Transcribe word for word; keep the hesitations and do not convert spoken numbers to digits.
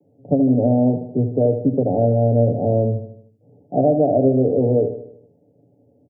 coming out. Just uh, keep an eye on it. Um, I have that editor over